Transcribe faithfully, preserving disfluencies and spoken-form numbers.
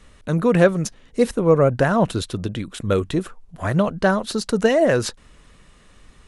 And good heavens, if there were a doubt as to the Duke's motive, why not doubts as to theirs?